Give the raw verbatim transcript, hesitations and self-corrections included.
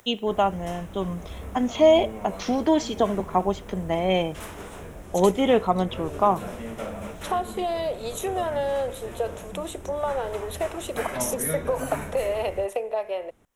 보다는 좀 한 세 아 두 도시 정도 가고 싶은데 어디를 가면 좋을까? 사실 이 주면은 진짜 두 도시뿐만 아니고 세 도시도 갈 수 있을 것 같아 내 생각에는.